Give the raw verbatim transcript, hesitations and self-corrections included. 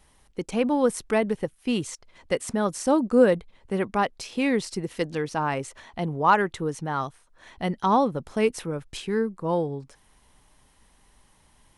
The table was spread with a feast that smelled so good that it brought tears to the fiddler's eyes and water to his mouth, and all the plates were of pure gold.